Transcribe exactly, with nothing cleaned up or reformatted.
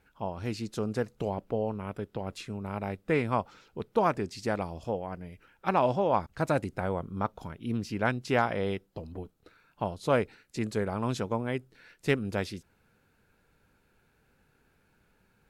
吼、哦，迄时阵这大埔拿对大枪拿内底吼，有带着一只老虎安尼。啊，老虎啊，较早伫台湾毋捌看，伊毋是咱遮的动物，吼、哦，所以真侪人拢想讲，诶、欸，这毋知是。